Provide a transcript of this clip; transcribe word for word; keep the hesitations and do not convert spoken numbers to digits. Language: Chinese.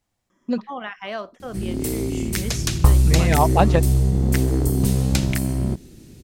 那后来还有特别去学习的一块？没有，完全。